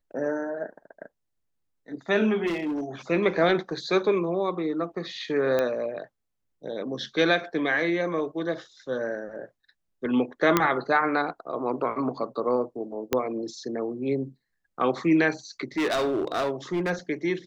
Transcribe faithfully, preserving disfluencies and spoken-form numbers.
آه، الفيلم بي... الفيلم كمان قصته إن هو بيناقش آه، آه، مشكلة اجتماعية موجودة في آه، في المجتمع بتاعنا، آه، موضوع المخدرات وموضوع إن الثانويين أو في ناس كتير أو أو في ناس كتير